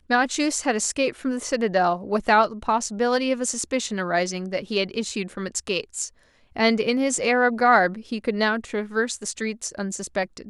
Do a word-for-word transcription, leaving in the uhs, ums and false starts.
Malchus had escaped from the citadel without the possibility of a suspicion arising that he had issued from its gates, and in his Arab garb he could now traverse the streets unsuspected.